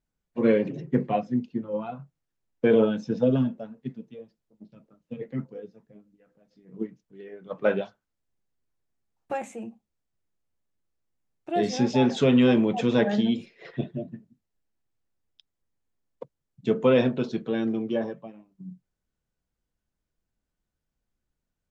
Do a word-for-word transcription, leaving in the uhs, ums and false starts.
por eventos que pasen que uno va, pero esa es la ventaja que tú tienes, como estar tan cerca, puedes sacar un día para decir, uy, voy a ir a la playa. Pues sí. Pero sí Ese nos es el da sueño de muchos vernos. aquí. Yo, por ejemplo, estoy planeando un viaje para,